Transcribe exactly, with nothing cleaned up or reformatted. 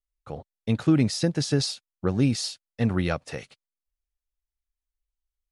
including synthesis, release, and reuptake.